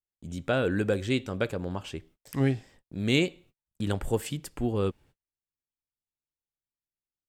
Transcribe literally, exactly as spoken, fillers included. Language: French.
Il dit pas le bac G est un bac à bon marché. Oui. Mais il en profite pour euh,